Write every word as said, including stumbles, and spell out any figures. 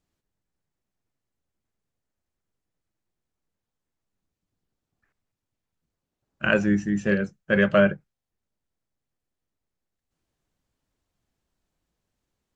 Ah, sí, sí, sería, estaría padre.